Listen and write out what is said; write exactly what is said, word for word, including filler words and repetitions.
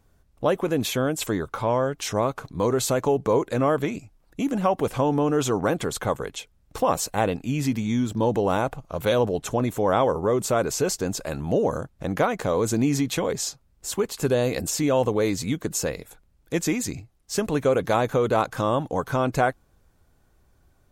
Like with insurance for your car, truck, motorcycle, boat, and R V. Even help with homeowners or renters coverage. Plus, add an easy-to-use mobile app, available twenty-four hour roadside assistance, and more, and Geico is an easy choice. Switch today and see all the ways you could save. It's easy. Simply go to geico dot com or contact